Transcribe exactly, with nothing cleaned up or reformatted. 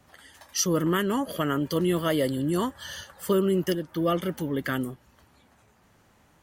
Su hermano, Juan Antonio Gaya Ñuñoa, fue un intelectual republicano.